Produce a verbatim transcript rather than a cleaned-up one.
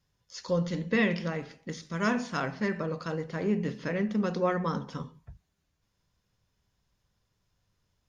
Skont il-BirdLife l-isparar sar f'erba' lokalitajiet differenti madwar Malta.